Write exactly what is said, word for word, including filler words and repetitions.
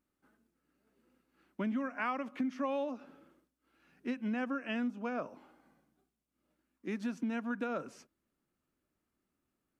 When you're out of control, it never ends well. It just never does.